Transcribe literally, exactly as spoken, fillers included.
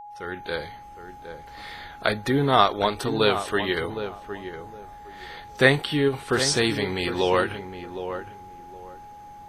Third day. Third day. I do not want to live for you. Live for you. Thank you for Thank saving you me, for Lord. Saving me, Lord.